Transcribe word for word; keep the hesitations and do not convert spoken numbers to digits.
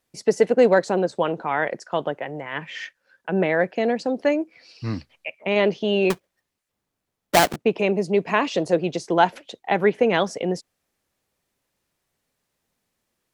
He specifically works on this one car. It's called like a Nash American or something. Hmm. And he, that became his new passion. So he just left everything else in the